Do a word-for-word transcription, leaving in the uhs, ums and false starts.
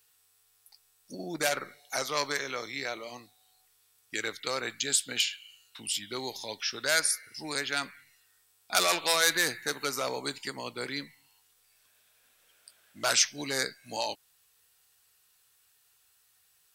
او در عذاب الهی الان گرفتار، جسمش پوسیده و خاک شده است، روحش هم علال قاعده طبق ضوابطی که ما داریم مشغول معاقبت